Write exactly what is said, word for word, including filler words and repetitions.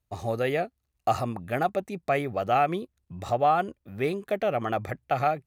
महोदय अहं गणपति पै वदामि भवान् वेङ्कटरमणभट्टः